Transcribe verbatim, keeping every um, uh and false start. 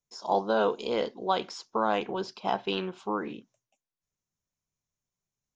although it, like Sprite, was caffeine-free.